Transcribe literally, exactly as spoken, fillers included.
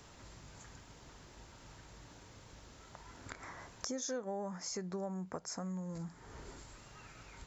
тяжело седому пацану